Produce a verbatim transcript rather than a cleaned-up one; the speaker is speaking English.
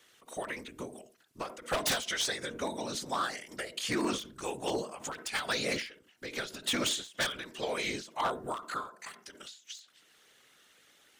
according to Google. But the protesters say that Google is lying. They accuse Google of retaliation because the two suspended employees are worker activists.